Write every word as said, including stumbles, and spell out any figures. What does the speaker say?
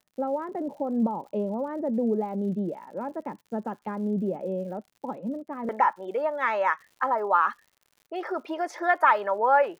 แล้วว่านเป็นคนบอกเองว่าว่านจะดูแลมีเดียว่านจะจัดจะจัดการมีเดียเองแล้วปล่อยให้มันกลายเป็นแบบนี้ได้ยังไงอะอะไรวะนี่คือพี่ก็เชื่อใจนะเว้ย